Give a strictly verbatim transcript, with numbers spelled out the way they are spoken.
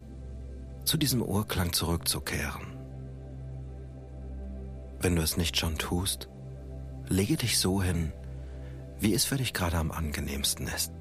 zu diesem Urklang zurückzukehren. Wenn du es nicht schon tust, lege dich so hin, wie es für dich gerade am angenehmsten ist.